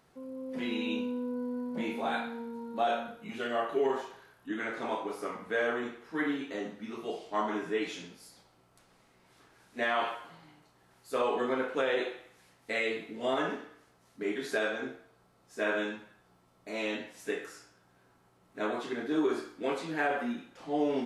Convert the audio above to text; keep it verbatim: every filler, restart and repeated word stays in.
B, B flat. But using our chords, you're going to come up with some very pretty and beautiful harmonizations. Now, so we're going to play a one, major seven, seven, and six. Now what you're going to do is, once you have the tone